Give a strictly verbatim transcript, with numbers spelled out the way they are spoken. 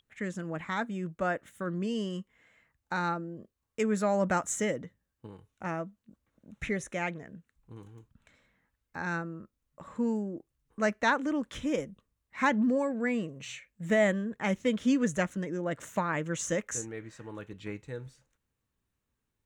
characters and what have you. But for me, um, it was all about Sid, mm. uh, Pierce Gagnon, mm-hmm. um, who, like, that little kid had more range than, I think he was definitely like five or six. And maybe someone like a J. Timms?